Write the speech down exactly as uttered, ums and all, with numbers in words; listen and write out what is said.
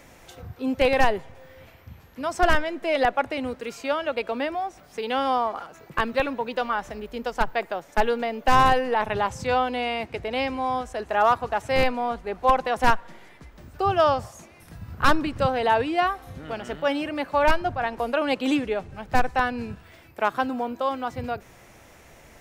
integral. No solamente en la parte de nutrición, lo que comemos, sino ampliarlo un poquito más en distintos aspectos. Salud mental, las relaciones que tenemos, el trabajo que hacemos, deporte, o sea, todos los ámbitos de la vida, uh-huh. bueno, se pueden ir mejorando para encontrar un equilibrio, no estar tan trabajando un montón, no haciendo...